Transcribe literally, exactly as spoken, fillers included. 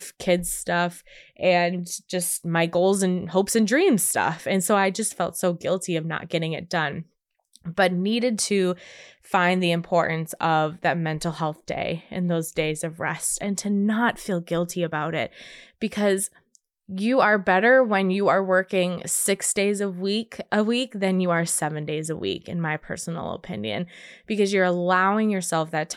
kids stuff, and just my goals and hopes and dreams stuff. And so I just felt so guilty of not getting it done, but needed to find the importance of that mental health day and those days of rest, and to not feel guilty about it, because you are better when you are working six days a week a week than you are seven days a week, in my personal opinion, because you're allowing yourself that